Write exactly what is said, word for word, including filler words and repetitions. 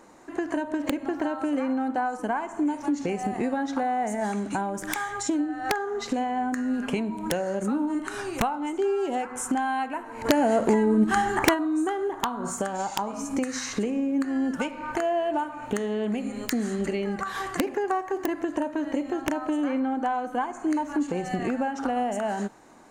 Trippel, trappel, trippel, trappel, in und aus, reißen auf den Spesen übern Schlern aus. Hinterm Schlern kommt der Mond, fangen die Hexner glatter un, kämmen außer aus die Schlend, wickel, wackel, mitten Grind. Wickel, wackel, trippel, trappel, trippel, trappel, in und aus, reißen auf den Spesen übern Schlern.